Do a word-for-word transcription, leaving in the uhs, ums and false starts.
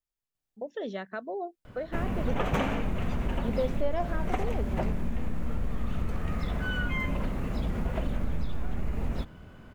Eu falei, já acabou. Foi rápido. E besteira é rápido mesmo.